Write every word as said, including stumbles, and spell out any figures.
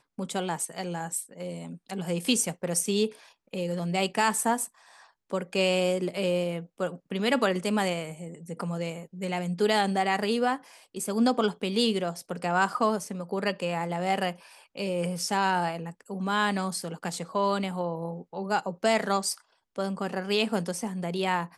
mucho en, las, en, las, eh, en los edificios, pero sí eh, donde hay casas, porque eh, por, primero por el tema de, de, como de, de la aventura de andar arriba, y segundo por los peligros, porque abajo se me ocurre que al haber eh, ya la, humanos o los callejones o, o, o perros pueden correr riesgo, entonces andaría